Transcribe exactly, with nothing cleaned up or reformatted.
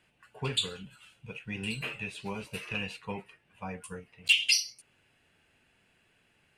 quivered, but really this was the telescope vibrating.